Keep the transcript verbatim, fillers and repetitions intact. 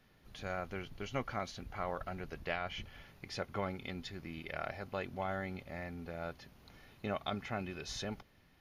Uh, there's there's no constant power under the dash except going into the uh, headlight wiring, and uh, to, you know, I'm trying to do this simple.